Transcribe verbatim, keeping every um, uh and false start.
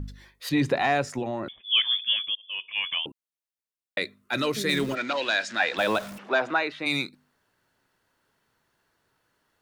She needs to ask Lawrence. Like, I know Shane didn't want to know last night. Like, like last night, Shane.